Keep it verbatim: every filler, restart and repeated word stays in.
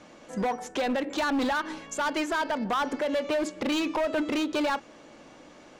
Box के अंदर क्या मिला, साथ ही साथ अब बात कर लेते हैं उस ट्री को। तो ट्री के लिए आप